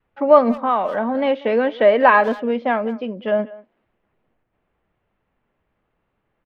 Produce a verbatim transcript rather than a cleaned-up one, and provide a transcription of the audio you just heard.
是问号，然后那谁跟谁拉的，是不是现在有个竞争？